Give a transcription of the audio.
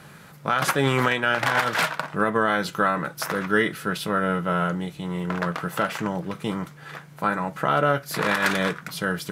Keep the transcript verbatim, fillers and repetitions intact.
Last thing you might not have, rubberized grommets. They're great for sort of uh, making a more professional looking final product, and it serves